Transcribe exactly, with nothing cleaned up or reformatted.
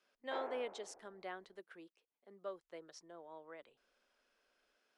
No, they had just come down to the creek, and both they must know already.